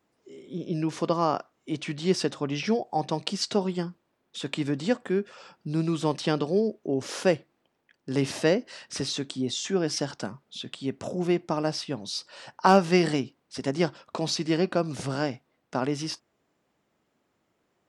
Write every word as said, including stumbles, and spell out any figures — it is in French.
il il nous faudra étudier cette religion en tant qu'historiens. Ce qui veut dire que nous nous en tiendrons aux faits. Les faits, c'est ce qui est sûr et certain, ce qui est prouvé par la science, avéré, c'est-à-dire considéré comme vrai par les historiens.